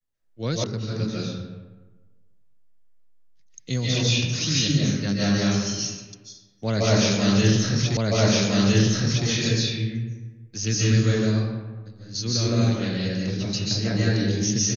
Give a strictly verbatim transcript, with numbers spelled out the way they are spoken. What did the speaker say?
Ouais, Ouais, ça ça peut passe. passe. Et Et ensuite, pour ensuite, pour finir, finir, le dernier dernier artiste. artiste. Voilà, Voilà, je je suis un viens très très voilà, je voilà, je viens viens très très trancher là-dessus. Zed Zed Wella, Zola, Zola, il a, il a, il a fait aussi carrière, il a laissé